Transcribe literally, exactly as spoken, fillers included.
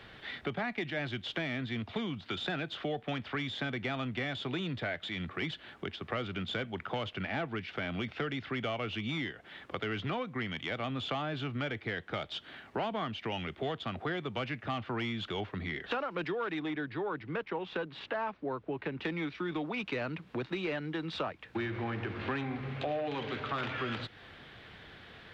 The package as it stands includes the Senate's four point three cent a gallon gasoline tax increase, which the president said would cost an average family thirty-three dollars a year. But there is no agreement yet on the size of Medicare cuts. Rob Armstrong reports on where the budget conferees go from here. Senate Majority Leader George Mitchell said staff work will continue through the weekend with the end in sight. We are going to bring all of the conference